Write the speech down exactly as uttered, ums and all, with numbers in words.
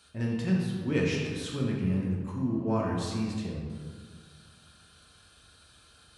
An intense wish to swim again in the cool water seized him.